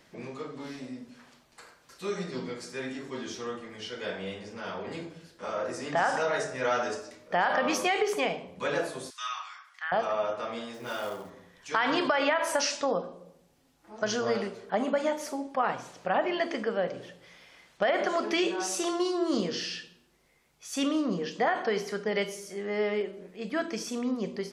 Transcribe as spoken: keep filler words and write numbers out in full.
Ну, как бы, кто видел, как старики ходят широкими шагами, я не знаю. У них, а, извините, так. старость, не радость. Так, а, объясняй, объясняй. Болят суставы, а, там, я не знаю. Они боятся что? Пожилые люди. Они боятся упасть, правильно ты говоришь? Поэтому ты семенишь. Семенишь, да? То есть, вот, говорят, идет и семенит. То есть